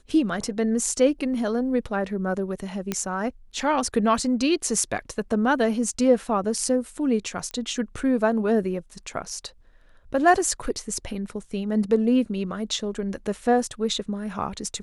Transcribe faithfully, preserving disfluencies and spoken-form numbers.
"He might have been mistaken, Helen," replied her mother with a heavy sigh. "Charles could not indeed suspect that the mother his dear father so fully trusted should prove unworthy of the trust. But let us quit this painful theme, and believe me, my children, that the first wish of my heart is to